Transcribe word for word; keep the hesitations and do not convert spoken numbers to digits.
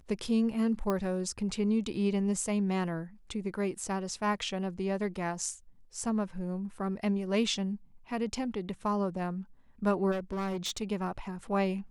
The king and Porthos continued to eat in the same manner, to the great satisfaction of the other guests, some of whom, from emulation, had attempted to follow them, but were obliged to give up halfway.